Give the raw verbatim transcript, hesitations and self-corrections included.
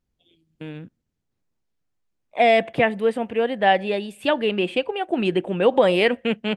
Hum. É, porque as duas são prioridade. E aí, se alguém mexer com minha comida e com o meu banheiro.